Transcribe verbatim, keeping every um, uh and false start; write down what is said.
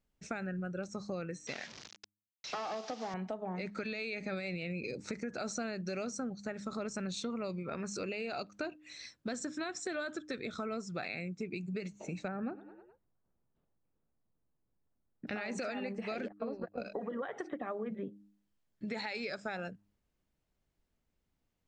عن المدرسة خالص يعني. آه، آه، طبعًا، طبعًا. الكلية كمان يعني فكرة أصلًا الدراسة مختلفة خالص عن الشغل، هو بيبقى مسؤولية أكتر، بس في نفس الوقت بتبقي خلاص بقى يعني بتبقي كبرتِ فاهمة؟ أنا آه، عايزة أقول فعلًا دي لِك حقيقة، خلاص برضه بقى وب وبالوقت بتتعودي. دي حقيقة فعلًا.